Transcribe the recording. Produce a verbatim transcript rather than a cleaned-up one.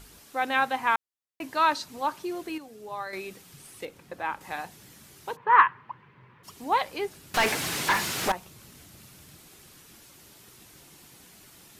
run out of the house. Oh my gosh, Lockie will be worried sick about her. What's that? What is, like, uh, like,